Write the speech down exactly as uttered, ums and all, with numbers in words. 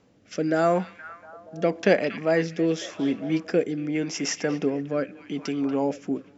for now, doctor advise those with weaker immune system to avoid eating raw food